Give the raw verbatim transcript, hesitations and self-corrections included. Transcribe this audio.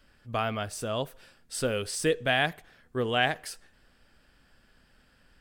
by myself. So sit back, relax,